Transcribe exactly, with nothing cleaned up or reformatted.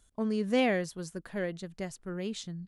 Only theirs was the courage of desperation.